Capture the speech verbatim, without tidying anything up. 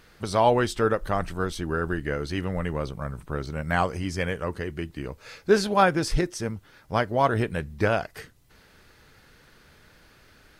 Has always stirred up controversy wherever he goes, even when he wasn't running for president. Now that he's in it, okay, big deal. This is why this hits him like water hitting a duck.